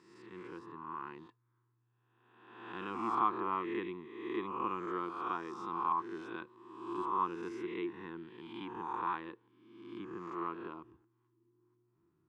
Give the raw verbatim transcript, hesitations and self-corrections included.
in, in mind. I know he talked about getting getting put on drugs by some doctors that just wanted to sedate him and keep him quiet, keep him drugged up.